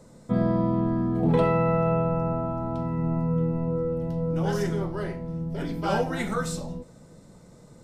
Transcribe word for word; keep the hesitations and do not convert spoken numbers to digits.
No, re- no rehearsal.